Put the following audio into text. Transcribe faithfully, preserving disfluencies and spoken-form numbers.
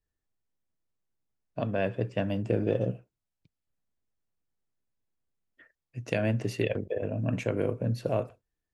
Vabbè, effettivamente è vero. Effettivamente sì, è vero, non ci avevo pensato.